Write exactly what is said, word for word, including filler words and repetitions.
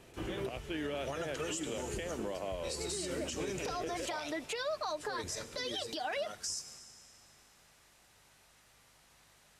I see right now she's a camera hog. 草的长得真好看，但一点儿也。